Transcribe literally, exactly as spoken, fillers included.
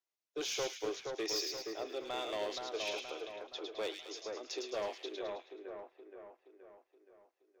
The shop was busy, and the man asked the shepherd to wait until afternoon.